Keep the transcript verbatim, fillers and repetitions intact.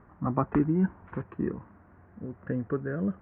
na bateria. Tá aqui, ó, o tempo dela.